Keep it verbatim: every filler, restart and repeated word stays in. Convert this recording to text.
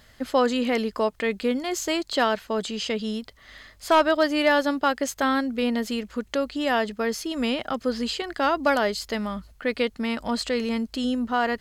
फौजी हेलीकॉप्टर गिरने से चार फौजी शहीद। साबिक़ वज़ीर आज़म पाकिस्तान बेनज़ीर भुट्टो की आज बरसी में अपोजिशन का बड़ा इज्तिमा। क्रिकेट में ऑस्ट्रेलियन टीम भारत